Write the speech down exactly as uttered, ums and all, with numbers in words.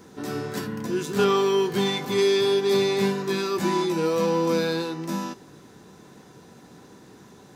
There's no beginning, there'll be no end.